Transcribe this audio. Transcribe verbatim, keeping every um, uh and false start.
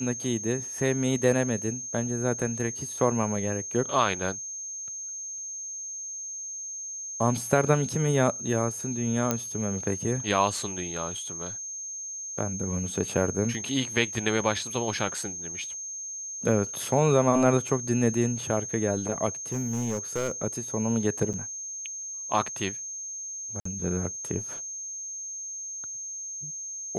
Yakındakiydi. Sevmeyi denemedin. Bence zaten direkt hiç sormama gerek yok. Aynen. Amsterdam iki mi ya yağsın dünya üstüme mi peki? Yağsın dünya üstüme. Ben de bunu seçerdim. Çünkü ilk Veg dinlemeye başladığım zaman o şarkısını dinlemiştim. Evet, son zamanlarda çok dinlediğin şarkı geldi. Aktif mi yoksa Ati sonu mu getirme? Aktif. Bence de aktif.